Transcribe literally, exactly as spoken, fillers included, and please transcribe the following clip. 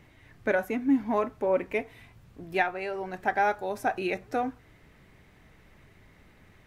Pero así es mejor porque ya veo dónde está cada cosa y esto